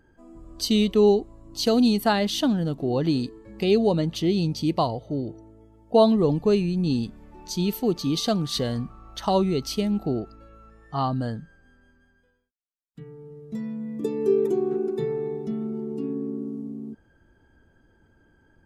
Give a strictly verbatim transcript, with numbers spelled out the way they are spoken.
基督，求你在圣人的国里给我们指引及保护，光荣归于你，及父及圣神，超越千古。阿们。